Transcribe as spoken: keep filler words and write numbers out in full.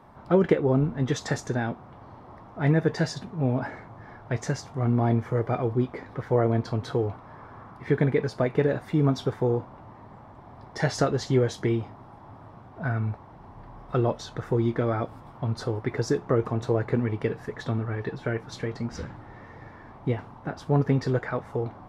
I would get one and just test it out. I never tested, or I test run mine for about a week before I went on tour. If you're going to get this bike, get it a few months before. Test out this U S B um, a lot before you go out on tour, because it broke on tour. I couldn't really get it fixed on the road. It was very frustrating. So yeah, that's one thing to look out for.